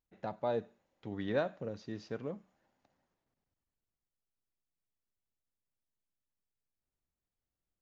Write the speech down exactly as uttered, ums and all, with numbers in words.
etapa de tu vida, por así decirlo.